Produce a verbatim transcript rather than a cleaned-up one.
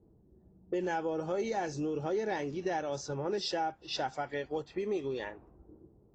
به نوارهایی از نورهای رنگی در آسمان شب شفق قطبی میگویند.